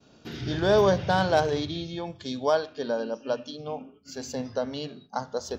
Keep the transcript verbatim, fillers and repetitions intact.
Y luego están las de iridium, que igual que la de la platino, sesenta mil hasta setenta